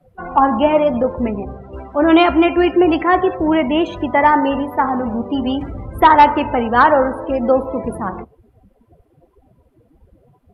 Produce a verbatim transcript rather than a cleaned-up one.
और गहरे दुख में हैं। उन्होंने अपने ट्वीट में लिखा कि पूरे देश की तरह मेरी सहानुभूति भी सारा के परिवार और उसके दोस्तों के साथ है।